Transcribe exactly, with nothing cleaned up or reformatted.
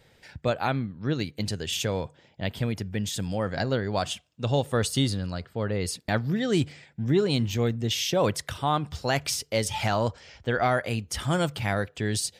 But I'm really into the show, and I can't wait to binge some more of it. I literally watched the whole first season in like four days. I really, really enjoyed this show. It's complex as hell. There are a ton of characters.